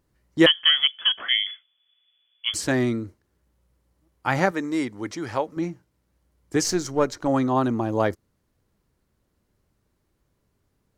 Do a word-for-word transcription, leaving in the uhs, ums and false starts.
Yeah. Saying, I have a need. Would you help me? This is what's going on in my life.